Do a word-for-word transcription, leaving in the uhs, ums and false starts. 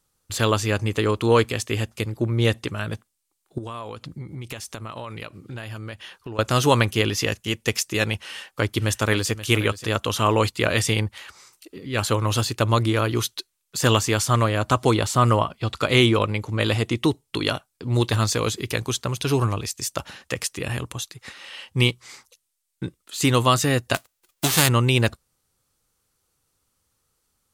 sellaisia, että niitä joutuu oikeasti hetken niin kuin miettimään, että wow, että mikäs tämä on. Ja näinhän me luetaan suomenkielisiä tekstiä, niin kaikki mestarilliset kirjoittajat osaa loihtia esiin. Ja se on osa sitä magiaa just sellaisia sanoja ja tapoja sanoa, jotka ei ole niin kuin meille heti tuttuja. Muutenhan se olisi ikään kuin tämmöistä journalistista tekstiä helposti. Niin siinä on vaan se, että usein on niin, että